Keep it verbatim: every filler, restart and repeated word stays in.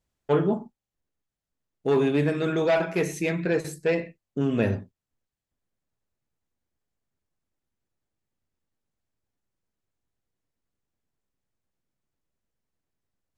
polvo o vivir en un lugar que siempre esté húmedo?